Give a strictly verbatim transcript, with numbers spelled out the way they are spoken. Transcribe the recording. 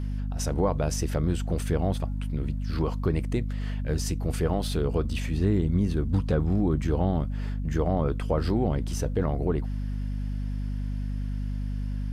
à savoir bah, ces fameuses conférences, enfin toutes nos vies de joueurs connectés, euh, ces conférences euh, rediffusées et mises bout à bout euh, durant, durant euh, trois jours et qui s'appellent en gros les